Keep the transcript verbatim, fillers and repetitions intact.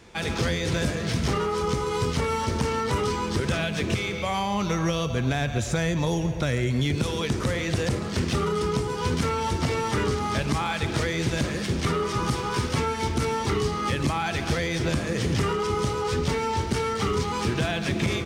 Crazy. You got to keep on the rubbing at the same old thing. You know it's crazy. It's mighty crazy. It's mighty crazy. You got to keep